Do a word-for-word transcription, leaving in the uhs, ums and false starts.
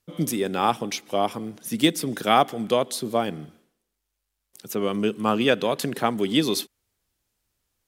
folgten sie ihr nach und sprachen, sie geht zum Grab, um dort zu weinen. Als aber Maria dorthin kam, wo Jesus war,